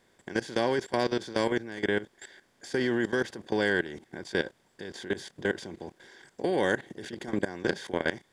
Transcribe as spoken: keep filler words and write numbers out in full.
And this is always positive, this is always negative. So you reverse the polarity. That's it. It's, it's dirt simple. Or, if you come down this way,